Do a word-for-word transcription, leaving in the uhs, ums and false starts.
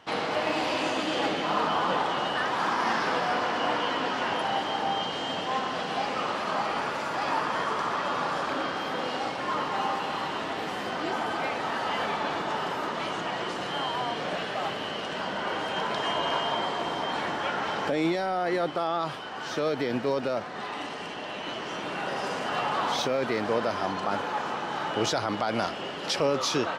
等一下要搭十二点多的十二点多的航班，不是航班呐、啊，车次。